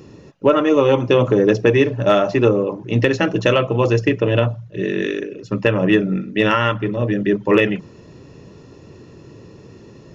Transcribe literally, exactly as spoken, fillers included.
Bueno, amigo, yo me tengo que despedir. Ha sido interesante charlar con vos de esto, mira. Eh, es un tema bien, bien amplio, ¿no? Bien, bien polémico.